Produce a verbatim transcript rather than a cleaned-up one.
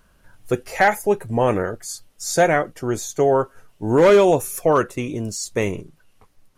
The Catholic monarchs set out to restore royal authority in Spain.